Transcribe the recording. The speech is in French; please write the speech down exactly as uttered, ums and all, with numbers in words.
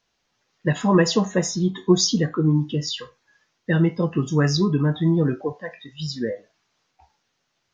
La formation facilite aussi la communication, permettant aux oiseaux de maintenir le contact visuel.